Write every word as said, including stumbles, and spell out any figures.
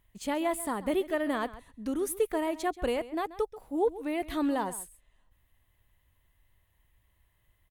तिच्या या सादरीकरणात दुरुस्ती करायच्या प्रयत्नात तू खूप वेळ थांबलास.